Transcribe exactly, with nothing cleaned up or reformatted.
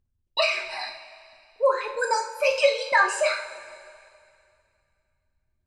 我还不能在这里倒下。